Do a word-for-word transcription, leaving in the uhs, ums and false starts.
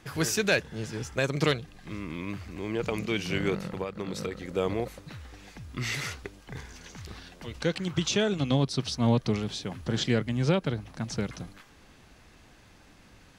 их восседать неизвестно на этом троне? Mm, ну, у меня там дочь живет в одном из таких домов. Ой, как ни печально, но вот, собственно, вот уже все. Пришли организаторы концерта.